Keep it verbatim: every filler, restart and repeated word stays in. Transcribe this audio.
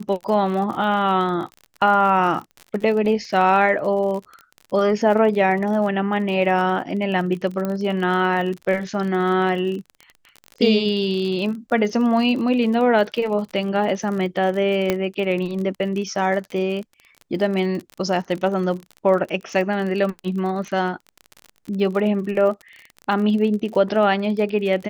poco vamos a, a progresar o, o desarrollarnos de buena manera en el ámbito profesional, personal. Sí, Y me parece muy, muy lindo, ¿verdad? Que vos tengas esa meta de, de querer independizarte. Yo también, o sea, estoy pasando por exactamente lo mismo. O sea, yo, por ejemplo, a mis veinticuatro años ya quería tener